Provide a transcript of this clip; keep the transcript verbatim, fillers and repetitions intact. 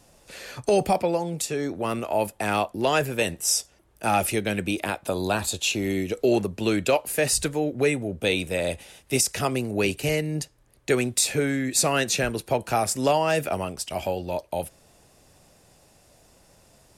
Or pop along to one of our live events. Uh, if you're going to be at the Latitude or the Blue Dot Festival, we will be there this coming weekend doing two Science Shambles podcasts live amongst a whole lot of